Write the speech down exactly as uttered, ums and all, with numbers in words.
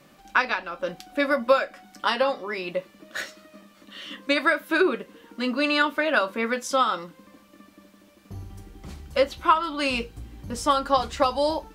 I got nothing. Favorite book? I don't read. Favorite food? Linguine Alfredo. Favorite song? It's probably the song called Trouble